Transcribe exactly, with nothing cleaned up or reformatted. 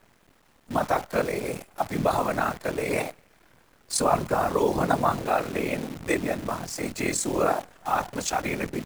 මතක් කළේ අපි භාවනා කළේ ස්වර්ගාරෝහණ මංගල්‍යයෙන් දෙවියන් වහන්සේ ජේසුව ආත්ම ශරීර